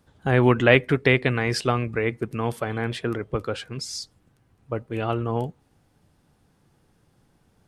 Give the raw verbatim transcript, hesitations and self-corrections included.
I would like to take a nice long break with no financial repercussions, but we all know